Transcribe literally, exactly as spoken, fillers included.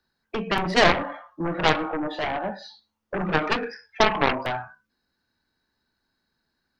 Ik ben zelf, mevrouw de commissaris, een product van quota.